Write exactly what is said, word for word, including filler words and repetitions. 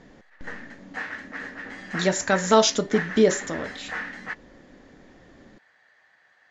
я сказал что ты бестолочь